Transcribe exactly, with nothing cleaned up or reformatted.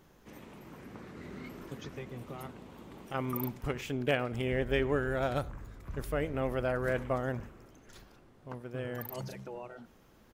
What you thinking, Clark? I'm pushing down here. They were, uh, they're fighting over that red barn. Over there. I'll take the water.